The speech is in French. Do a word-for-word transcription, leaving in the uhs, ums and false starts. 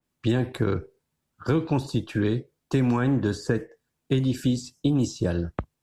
bien que reconstitué, témoignent de cet édifice initial.